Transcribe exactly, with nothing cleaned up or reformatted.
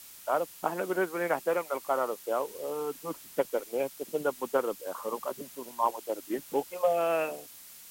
تعرف احنا بالنسبه لنا احترمنا القرار بتاعه، دروس سكرناه، اتصلنا بمدرب اخر وقاعدين نشوفوا مع مدربين، وكما